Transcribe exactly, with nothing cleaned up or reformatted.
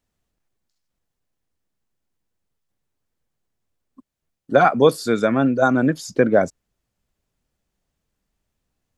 لا بص، زمان ده انا نفسي ترجع.